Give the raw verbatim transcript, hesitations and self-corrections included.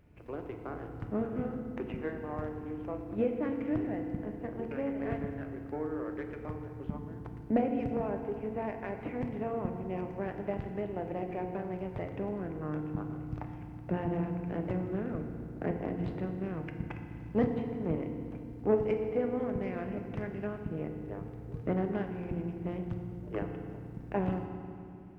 Plenty fine. Mm-hmm. Could you hear him already when you was talking? Yes, I could. I certainly could. Was that in that recorder or dictaphone that was on there? Maybe it was, because I, I turned it on, you know, right in about the middle of it after I finally got that door unlocked. But uh, I don't know. I, I just don't know. Let's just a minute. Well, it's still on now. I haven't turned it off yet. Yeah. And I'm not hearing anything. Yeah. Uh,